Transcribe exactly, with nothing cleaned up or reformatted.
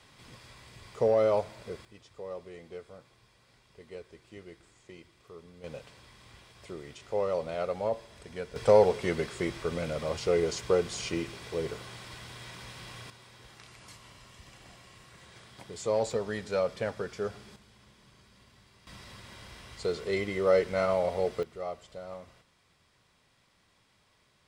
coil, each coil being different, to get the cubic feet per minute through each coil and add them up to get the total cubic feet per minute. I'll show you a spreadsheet later. This also reads out temperature. It says eighty right now. I hope it drops down.